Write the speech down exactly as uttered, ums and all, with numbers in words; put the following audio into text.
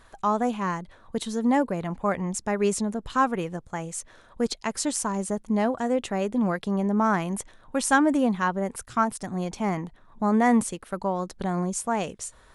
all they had, which was of no great importance, by reason of the poverty of the place, which exerciseth no other trade than working in the mines, where some of the inhabitants constantly attend, while none seek for gold, but only slaves.